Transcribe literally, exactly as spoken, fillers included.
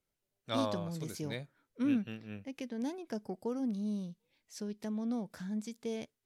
いいと思うんですよ。うんうんうんうん、だけど何か心にそういったものを感じて